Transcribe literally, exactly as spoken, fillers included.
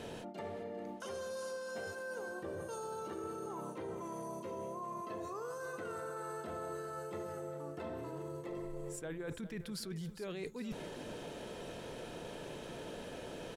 Salut à toutes et tous, auditeurs et auditeurs.